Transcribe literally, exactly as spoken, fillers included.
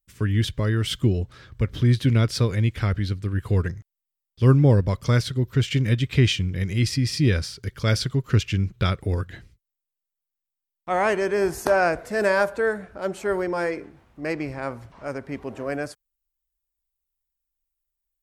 for use by your school, but please do not sell any copies of the recording. Learn more about classical Christian education and A C C S at classical christian dot org. All right, it is uh, ten after. I'm sure we might maybe have other people join us.